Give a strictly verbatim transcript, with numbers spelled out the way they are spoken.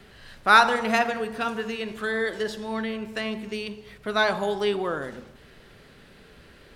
Father in heaven, we come to thee in prayer this morning. Thank thee for thy holy word.